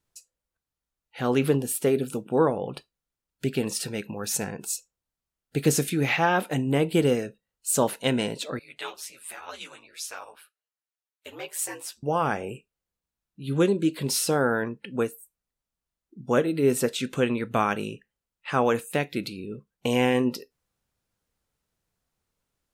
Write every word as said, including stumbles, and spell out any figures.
Hell, even the state of the world begins to make more sense. Because if you have a negative self-image or you don't see value in yourself, it makes sense why you wouldn't be concerned with what it is that you put in your body, how it affected you, and